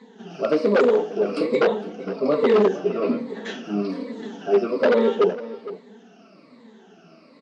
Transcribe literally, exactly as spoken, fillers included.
私も席が困っているんですけど、うん、大丈夫かなと。